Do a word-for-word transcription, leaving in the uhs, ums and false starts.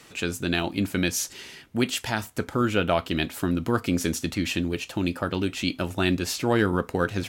such as the now infamous Which Path to Persia document from the Brookings Institution, which Tony Cartalucci of Land Destroyer Report has